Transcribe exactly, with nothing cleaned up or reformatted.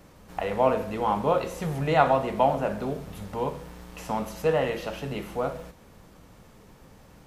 allez voir la vidéo en bas. Et si vous voulez avoir des bons abdos du bas, qui sont difficiles à aller chercher des fois,